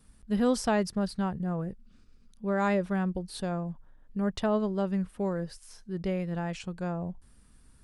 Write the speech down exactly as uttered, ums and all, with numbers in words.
The hillsides must not know it, where I have rambled so, nor tell the loving forests the day that I shall go.